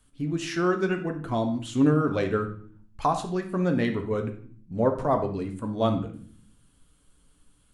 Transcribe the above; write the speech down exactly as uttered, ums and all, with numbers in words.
He was sure that it would come sooner or later, possibly from the neighborhood, more probably from London.